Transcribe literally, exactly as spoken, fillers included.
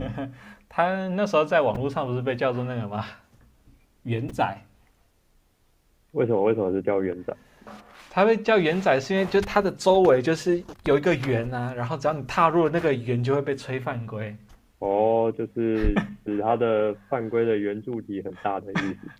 他那时候在网络上不是被叫做那个吗？元仔。为什么？为什么是叫元仔？他被叫元仔是因为就他的周围就是有一个圆啊，然后只要你踏入了那个圆就会被吹犯规。哦，就是指他的犯规的圆柱体很大的意思。